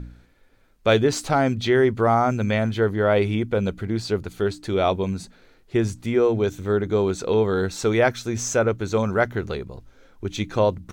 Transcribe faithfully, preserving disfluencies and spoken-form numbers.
By this time, Jerry Braun, the manager of Uriah Heep and the producer of the first two albums, his deal with Vertigo was over, so he actually set up his own record label, which he called